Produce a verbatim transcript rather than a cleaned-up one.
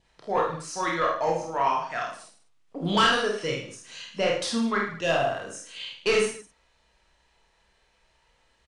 important for your overall health. One of the things that turmeric does is